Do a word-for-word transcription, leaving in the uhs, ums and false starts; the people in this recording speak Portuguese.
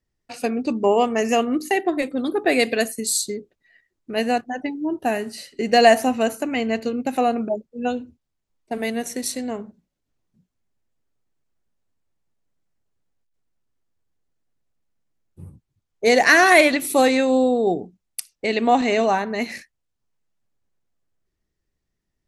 que foi muito boa, mas eu não sei por que que eu nunca peguei pra assistir. Mas eu até tenho vontade. E The Last of Us também, né? Todo mundo tá falando bem, mas eu também não assisti, não. Ele, ah, ele foi o. Ele morreu lá, né?